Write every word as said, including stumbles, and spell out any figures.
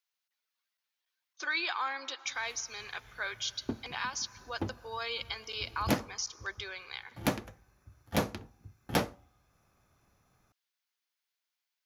Three armed tribesmen approached and asked what the boy and the alchemist were doing there.